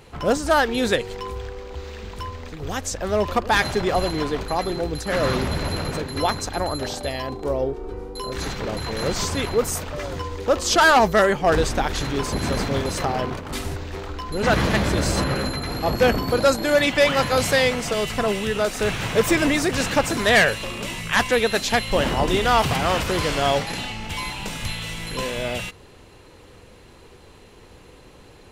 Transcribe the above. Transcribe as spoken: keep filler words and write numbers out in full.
Listen to that music. It's like, what? And then it'll cut back to the other music, probably momentarily. It's like, what? I don't understand, bro. Let's just get out here. Let's see. Let's let's try our very hardest to actually do this successfully this time. There's that Texas up there, but it doesn't do anything, like I was saying. So it's kind of weird. That's it. Let's see. The music just cuts in there after I get the checkpoint. Oddly enough, I don't freaking know. Yeah.